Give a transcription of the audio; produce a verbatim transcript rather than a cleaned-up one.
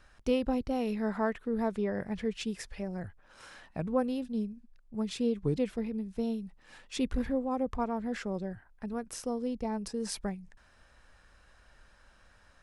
Day by day her heart grew heavier and her cheeks paler, and one evening, when she had waited for him in vain, she put her water pot on her shoulder and went slowly down to the spring.